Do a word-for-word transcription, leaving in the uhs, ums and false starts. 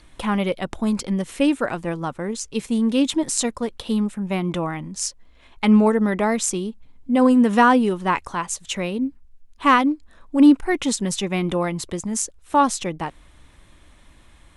counted it a point in the favor of their lovers if the engagement circlet came from Van Doren's, and Mortimer Darcy, knowing the value of that class of trade, had, when he purchased Mister Van Doren's business, fostered that